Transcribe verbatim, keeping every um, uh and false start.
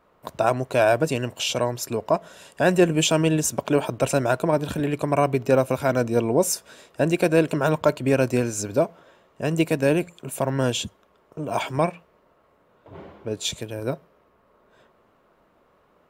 مقطعة مكعبات يعني مقشرة ومسلوقة. عندي البيشاميل اللي سبق لي وحضرتها معكم، غادي نخلي لكم الرابط ديالها في الخانة ديال الوصف. عندي كذلك معلقة كبيرة ديال الزبدة. عندي كذلك الفرماج الأحمر بهذا الشكل هذا.